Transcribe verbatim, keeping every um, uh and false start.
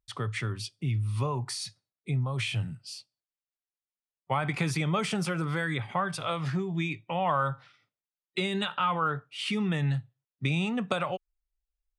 scriptures evokes emotions. Why? Because the emotions are the very heart of who we are in our human being, but